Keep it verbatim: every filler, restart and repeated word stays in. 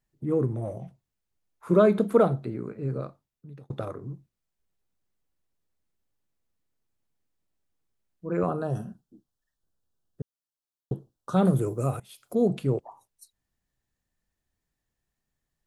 夜も、フライトプランっていう映画見たことある？これはね、彼女が飛行機を、